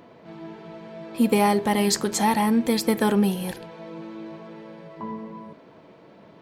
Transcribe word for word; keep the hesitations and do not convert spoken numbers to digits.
Ideal para escuchar antes de dormir.